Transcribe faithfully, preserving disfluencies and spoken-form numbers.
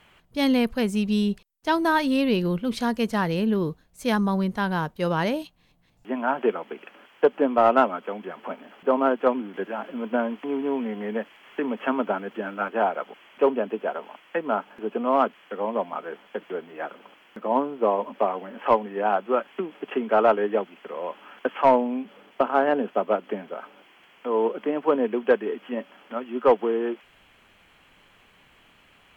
ပြန်လည်ဖွဲ့စည်းပြီးကျောင်းသားအရေးတွေကိုလှုပ်ရှားခဲ့ကြတယ်လို့ဆရာမောင်ဝင်းသားကပြောပါတယ်။ရင်၅၀လောက်ပိတ်တယ်။စက်တင်ဘာလမှာကျောင်းပြန်ဖွင့်တယ်။ကျောင်းသားကျောင်းသူတွေကအင်မတန်ညှို့ညှို့ငယ်ငယ်နဲ့စိတ်မချမ်းမသာနဲ့ပြန်လာကြရတာပေါ့။ကျောင်းပြန်တက်ကြတာပေါ့။အဲ့မှာကျွန်တော်ကကောင်းဆောင်မှာပဲဆက်တွေ့နေရတာပေါ့။ကောင်းဆောင်အပါဝင်အဆောင်တွေကသူကသူ့အချိန်ကာလလည်းရောက်ပြီဆိုတော့အဆောင်သဟာယနဲ့စပါတ်တင်တာဟိုအတင်းအဖွဲ့နဲ့လုတ်တက်တဲ့အကျင့်နော်ရွေးကောက်ပွဲ